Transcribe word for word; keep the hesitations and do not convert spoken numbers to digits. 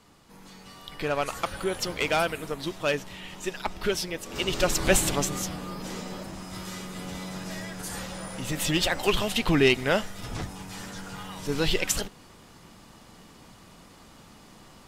Okay, da war eine Abkürzung. Egal, mit unserem Subpreis sind Abkürzungen jetzt eh nicht das Beste, was uns... Die sind ziemlich aggro drauf, die Kollegen, ne? Sind solche extra...